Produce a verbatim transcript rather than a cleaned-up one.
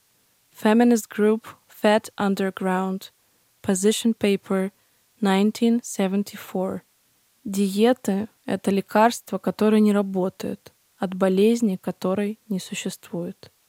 Feminist Group Fat Underground. Position Paper nineteen seventy-four. Диеты – это лекарство, которое не работает, от болезни, которой не существует.